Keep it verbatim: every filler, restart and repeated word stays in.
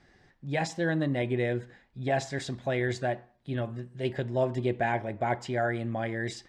Yes, they're in the negative. Yes, there's some players that, you know, they could love to get back, like Bakhtiari and Myers.